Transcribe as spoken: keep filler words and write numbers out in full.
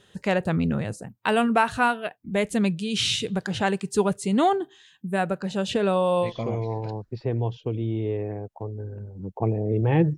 תסתכל את המינוי הזה. אלון בכר בעצם הגיש בקשה לקיצור הצינון, והבקשה שלו... Ecco, ti sei mosso lì con, con i mezzi.